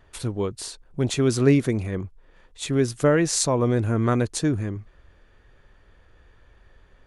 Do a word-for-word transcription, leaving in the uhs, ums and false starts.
Afterwards, when she was leaving him, she was very solemn in her manner to him.